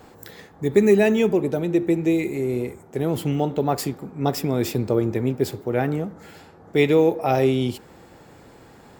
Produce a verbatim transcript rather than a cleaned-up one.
Depende del año, porque también depende, eh, tenemos un monto máximo de ciento veinte mil pesos por año, pero hay